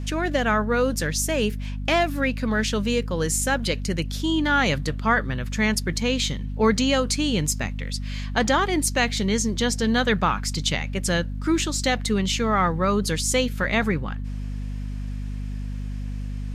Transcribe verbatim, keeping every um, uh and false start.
ensure that our roads are safe, every commercial vehicle is subject to the keen eye of Department of Transportation, or D O T, inspectors. A D O T inspection isn't just another box to check. It's a crucial step to ensure our roads are safe for everyone.